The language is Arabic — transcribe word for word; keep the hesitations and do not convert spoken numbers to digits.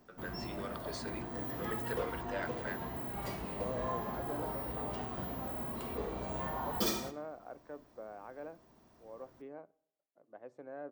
بنزين ولا القصه دي، المهم انت تبقى مرتاح فاهم. اه وعايز اقول لك ان انا اركب عجله واروح بيها، بحس ان انا